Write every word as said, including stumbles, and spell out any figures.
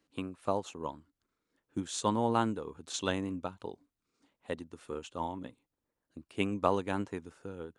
King Falseron, whose son Orlando had slain in battle, headed the first army, and King Ballagante the third